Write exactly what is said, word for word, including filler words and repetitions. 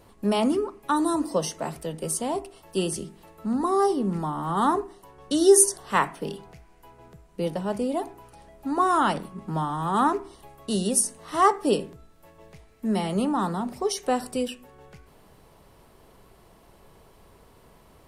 Mənim anam xoşbəxtdir desək, deyəcək, my mom is happy. Bir daha deyirəm, my mom is happy. Mənim anam xoşbəxtdir.